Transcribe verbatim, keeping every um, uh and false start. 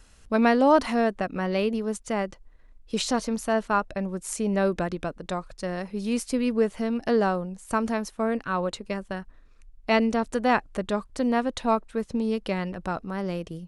When my lord heard that my lady was dead, he shut himself up and would see nobody but the doctor, who used to be with him alone, sometimes for an hour together. And after that the doctor never talked with me again about my lady.